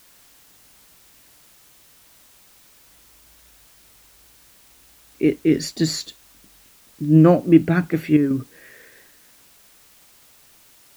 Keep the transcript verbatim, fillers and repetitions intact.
it, it's just knocked me back a few